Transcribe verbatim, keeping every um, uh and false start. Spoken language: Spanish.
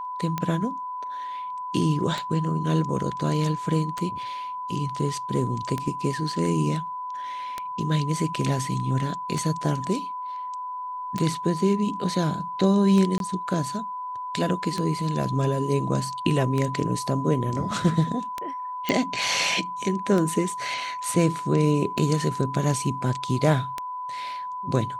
temprano y guay, bueno, un alboroto ahí al frente y entonces pregunté que qué sucedía. Imagínese que la señora esa tarde, después de, vi- o sea, todo bien en su casa, claro que eso dicen las malas lenguas y la mía que no es tan buena, ¿no? Entonces se fue, ella se fue para Zipaquirá. Bueno,